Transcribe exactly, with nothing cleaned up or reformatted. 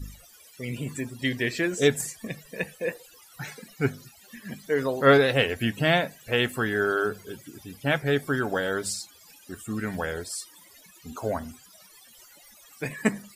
We need to do dishes? It's... There's a... Or, hey, if you can't pay for your... If you can't pay for your wares, your food and wares, in coin...